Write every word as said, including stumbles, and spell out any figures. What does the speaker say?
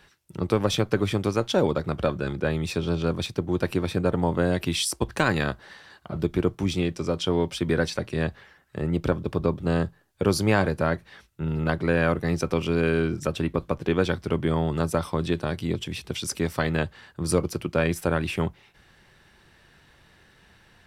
No to właśnie od tego się to zaczęło tak naprawdę. Wydaje mi się, że, że właśnie to były takie właśnie darmowe jakieś spotkania, a dopiero później to zaczęło przybierać takie nieprawdopodobne rozmiary, tak? Nagle organizatorzy zaczęli podpatrywać, jak to robią na zachodzie, tak? I oczywiście te wszystkie fajne wzorce tutaj starali się